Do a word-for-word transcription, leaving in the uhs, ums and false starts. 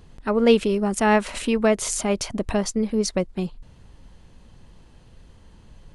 I will leave you, as I have a few words to say to the person who is with me.